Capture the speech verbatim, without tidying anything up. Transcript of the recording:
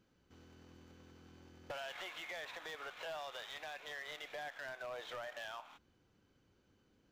But I think you guys can be able to tell that you're not hearing any background noise right now.